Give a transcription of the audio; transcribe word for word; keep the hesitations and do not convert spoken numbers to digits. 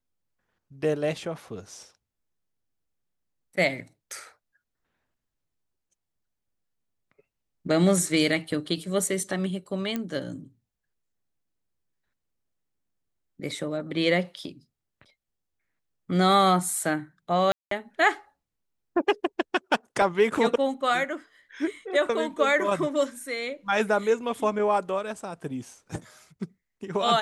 The Last of Us. Certo. Vamos ver aqui o que que você está me recomendando. Deixa eu abrir aqui. Nossa, olha, Acabei com. eu concordo, Eu eu também concordo concordo. com você. Mas da mesma forma, eu adoro essa atriz. Eu Olha,